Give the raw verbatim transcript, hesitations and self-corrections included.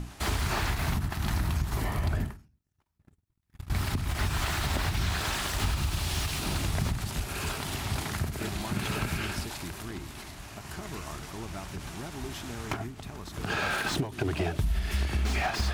Smoked him again. Yes.